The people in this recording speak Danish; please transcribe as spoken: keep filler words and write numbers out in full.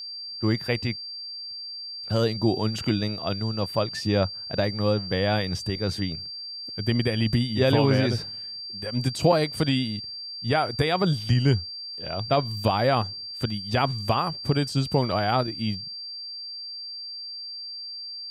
du ikke rigtig havde en god undskyldning, og nu når folk siger, at der ikke er noget værre end stikkersvin. Det er mit alibi. Ja, lige præcis. Det. Jamen, det tror jeg ikke, fordi jeg, da jeg var lille, ja. der var jeg, fordi jeg var på det tidspunkt, og jeg er i